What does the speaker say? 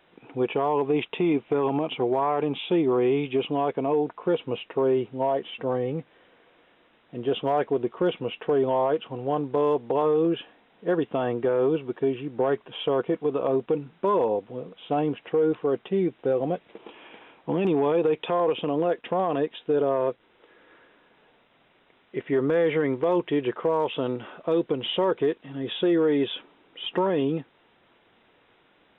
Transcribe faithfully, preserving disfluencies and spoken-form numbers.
which all of these tube filaments are wired in series, just like an old Christmas tree light string. And just like with the Christmas tree lights, when one bulb blows, everything goes because you break the circuit with an open bulb. Well, the same's true for a tube filament. Well, anyway, they taught us in electronics that uh, if you're measuring voltage across an open circuit in a series string,